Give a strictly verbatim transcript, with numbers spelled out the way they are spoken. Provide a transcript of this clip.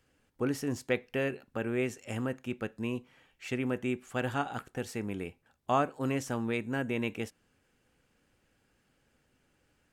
police inspector Parvez Ahmad की पत्नी श्रीमती फरहा अख्तर से मिले और उन्हें संवेदना देने के